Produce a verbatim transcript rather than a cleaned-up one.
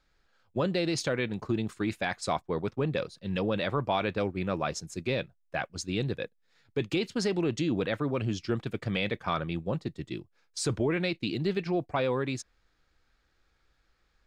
One day they started including free fax software with Windows, and no one ever bought a Delrina license again. That was the end of it. But Gates was able to do what everyone who's dreamt of a command economy wanted to do: subordinate the individual priorities